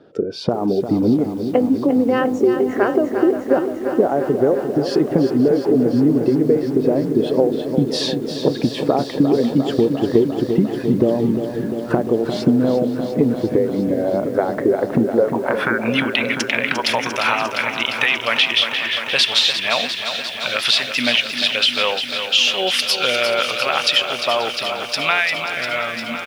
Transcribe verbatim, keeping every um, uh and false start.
uh, samen op die manier. En die combinatie gaat ook goed? Ja, ja, eigenlijk wel. Dus ik vind het leuk om met nieuwe dingen bezig te zijn. Dus als, iets, als ik iets vaak doe en iets wordt repetitief, dan ga ik al snel in de verveling uh, raken. Ja, ik vind het leuk om even nieuwe dingen te kijken. Wat valt er te halen? De I T-branche is best wel snel. Uh, facility management is best wel soft. Uh, relaties opbouwen op de lange termijn. Um,